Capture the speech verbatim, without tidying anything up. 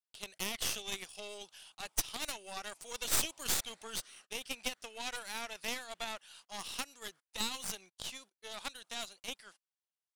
can actually hold a ton of water. For the super scoopers, they can get the water out of there about one hundred thousand cube, one hundred thousand acre